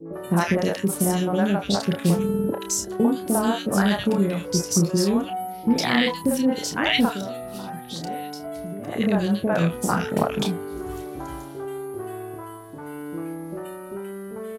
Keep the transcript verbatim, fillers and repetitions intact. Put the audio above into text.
Tag der bisher im November stattgefunden hat und war zu einer Podiumsdiskussion, die eine ziemlich einfache Frage stellt. Wer übernimmt bei uns Verantwortung?